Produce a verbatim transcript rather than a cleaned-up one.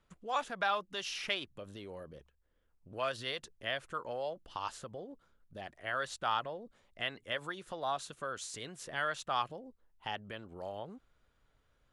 What about the shape of the orbit? Was it, after all, possible that Aristotle and every philosopher since Aristotle had been wrong?